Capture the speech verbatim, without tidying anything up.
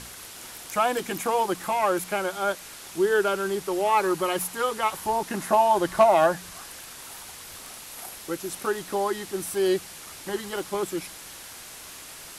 trying to control the car is kind of uh, weird underneath the water, but I still got full control of the car, which is pretty cool. You can see, maybe you can get a closer